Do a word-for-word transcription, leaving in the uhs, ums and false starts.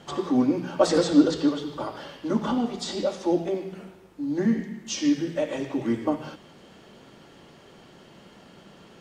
skal kunne, og sætter sig ned og skriver sådan et program. Nu kommer vi til at få en ny type af algoritmer.